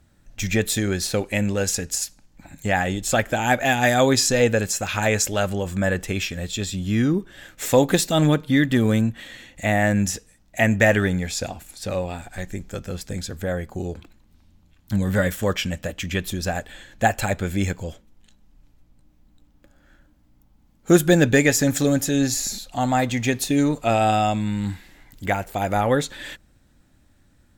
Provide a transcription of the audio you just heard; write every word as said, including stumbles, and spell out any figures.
jiu-jitsu is so endless. It's, yeah, it's like the, I, I always say that it's the highest level of meditation. It's just you focused on what you're doing and and bettering yourself. So uh, I think that those things are very cool. And we're very fortunate that jiu-jitsu is that, that type of vehicle. Who's been the biggest influences on my jiu-jitsu? Um, got five hours.